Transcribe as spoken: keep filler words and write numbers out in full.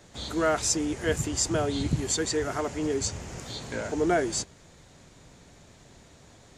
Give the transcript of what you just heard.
grassy, earthy smell you, you associate with jalapenos yeah. on the nose.